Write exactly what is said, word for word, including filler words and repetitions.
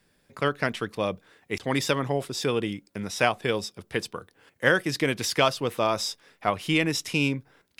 Clare Country Club, a twenty-seven hole facility in the South Hills of Pittsburgh. Eric is going to discuss with us how he and his team